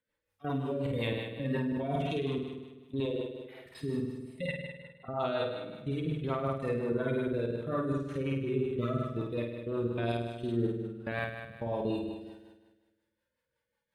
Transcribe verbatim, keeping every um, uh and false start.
on one hand, and then watching it to uh, David Johnson, whatever the Cardinals trade David Johnson that goes back to back quality.